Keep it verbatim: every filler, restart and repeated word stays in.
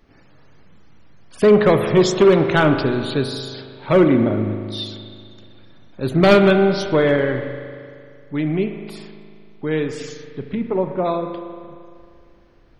Think of his two encounters as holy moments, as moments where we meet with the people of God,